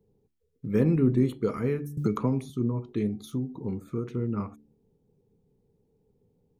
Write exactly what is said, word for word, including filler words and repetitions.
Wenn du dich beeilst, bekommst du noch den Zug um Viertel nach